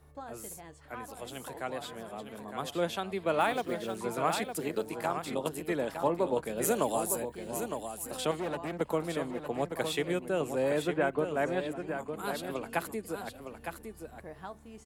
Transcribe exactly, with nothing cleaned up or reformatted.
אז אני זוכר שאני מחכה לי השמירה, וממש לא ישנתי בלילה בגלל זה, זה ממש הטריד אותי, קמתי, לא רציתי לאכול בבוקר, איזה נורא זה, איזה נורא זה. תחשוב ילדים בכל מיני מקומות קשים יותר, זה איזה דאגות להם יש, ממש, אבל לקחתי את זה, אבל לקחתי את זה.